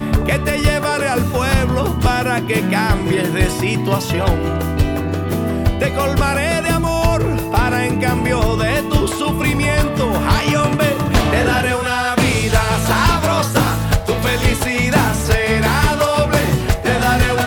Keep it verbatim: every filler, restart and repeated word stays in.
que te llevaré al pueblo para que cambies de situación. Te colmaré de amor para en cambio de tu sufrimiento. Ay, hombre, te daré una vida sabrosa, tu felicidad será doble. Te daré una